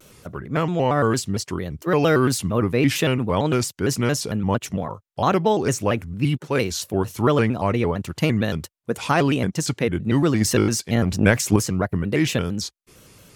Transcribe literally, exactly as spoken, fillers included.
celebrity memoirs, mystery and thrillers, motivation, wellness, business, and much more. Audible is like the place for thrilling audio entertainment, with highly anticipated new releases and next listen recommendations.